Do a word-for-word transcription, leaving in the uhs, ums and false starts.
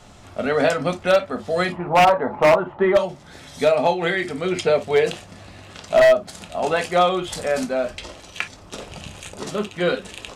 I never had them hooked up. They're four inches wide. They're solid steel. Got a hole here you can move stuff with. Uh, all that goes, and uh, it looks good.